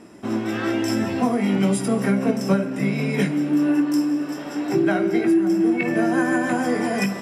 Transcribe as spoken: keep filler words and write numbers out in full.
Hoy nos toca compartir la misma luna.